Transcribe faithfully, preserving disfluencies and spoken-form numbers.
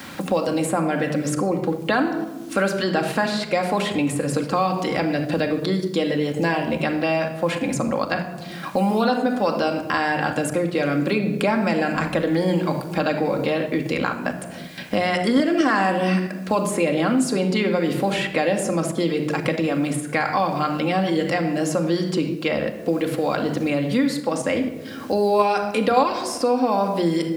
Podden i samarbete med Skolporten för att sprida färska forskningsresultat i ämnet pedagogik eller i ett närliggande forskningsområde. Och målet med podden är att den ska utgöra en brygga mellan akademin och pedagoger ute i landet. I den här poddserien så intervjuar vi forskare som har skrivit akademiska avhandlingar i ett ämne som vi tycker borde få lite mer ljus på sig. Och idag så har vi